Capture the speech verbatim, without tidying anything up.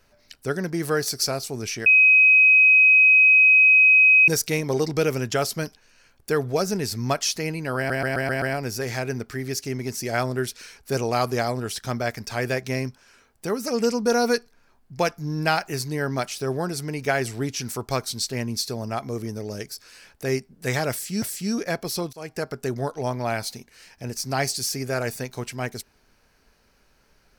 they're going to be very successful this year. In this game, a little bit of an adjustment. There wasn't as much standing around, around, around as they had in the previous game against the Islanders that allowed the Islanders to come back and tie that game. There was a little bit of it, but not as near much. There weren't as many guys reaching for pucks and standing still and not moving their legs. They they had a few few episodes like that, but they weren't long lasting. And it's nice to see that. I think Coach Mike is